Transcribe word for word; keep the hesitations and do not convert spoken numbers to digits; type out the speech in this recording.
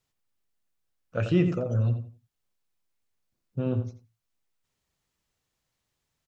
اكيد طبعا. مم.